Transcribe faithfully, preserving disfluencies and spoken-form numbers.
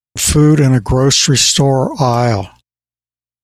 Food in a grocery store aisle.